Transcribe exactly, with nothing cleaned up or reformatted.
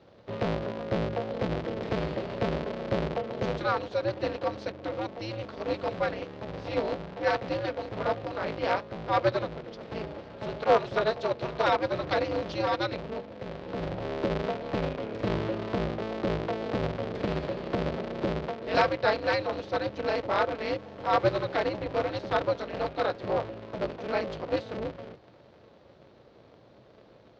सूचना अनुसार telecom sector तीन घरोई कंपानी जियो, एयरटेल और वोडाफोन आइडिया आवेदन करिसेंती। सूत्र अनुसार चतुर्थ आवेदनकारी होछि अदानी ग्रुप। निलामी टाइमलाइन अनुसार जुलाई बारह रे आवेदनकारी विवरणी सार्वजनिक करा जिवो। जुलाई छब्बीस रु